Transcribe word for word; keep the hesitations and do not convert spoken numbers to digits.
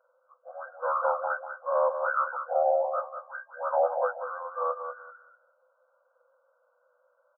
when we started our way uh, later in the fall, and then we went all the way through the